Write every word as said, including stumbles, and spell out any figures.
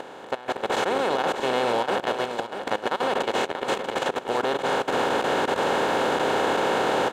that extremely left, in lane one, at lane one, had not many issues, supported